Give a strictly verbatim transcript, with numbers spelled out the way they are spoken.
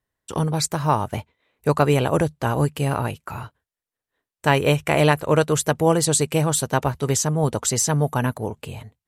on vasta haave, joka vielä odottaa oikeaa aikaa. Tai ehkä elät odotusta puolisosi kehossa tapahtuvissa muutoksissa mukana kulkien.